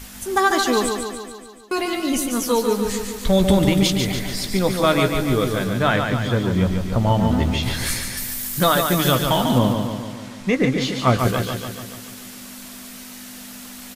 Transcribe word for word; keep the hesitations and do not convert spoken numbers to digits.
Daha da şey olsun. Görelim iyisi nasıl oluyormuş. Tonton demiş ki spin-off'lar yapılıyor efendim. Gayet de güzel oluyor. Tamam mı demiş. Gayet de güzel, tamam mı? Ne demiş arkadaş?